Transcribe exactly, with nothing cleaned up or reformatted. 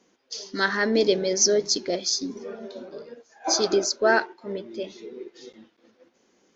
mahame remezo kigashyikirizwa komite